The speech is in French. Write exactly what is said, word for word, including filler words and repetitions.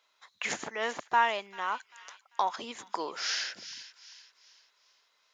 du fleuve Paraná en rive gauche.